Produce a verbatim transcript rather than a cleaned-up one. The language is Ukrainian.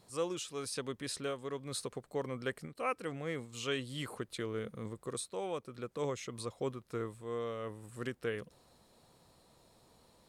залишилося б після виробництва попкорну для кінотеатрів, ми вже їх хотіли використовувати для того, щоб заходити в, в рітейл.